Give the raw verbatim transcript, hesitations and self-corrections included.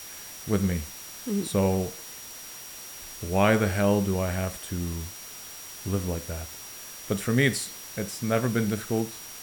with me. Mm-hmm. So why the hell do I have to live like that? But for me, it's it's never been difficult.